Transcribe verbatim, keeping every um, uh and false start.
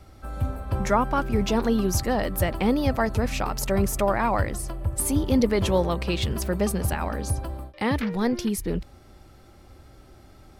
Drop off your gently used goods at any of our thrift shops during store hours. See individual locations for business hours. Add one teaspoon